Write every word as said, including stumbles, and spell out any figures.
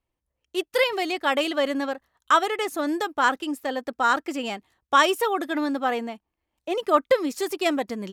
ഇത്രയും വലിയ കടയിൽ വരുന്നവർ അവരുടെ സ്വന്തം പാർക്കിംഗ് സ്ഥലത്ത് പാർക്ക് ചെയ്യാൻ പൈസ കൊടുക്കണമെന്ന് പറയുന്നെ എനിക്ക് ഒട്ടും വിശ്വസിക്കാൻ പറ്റുന്നില്ല.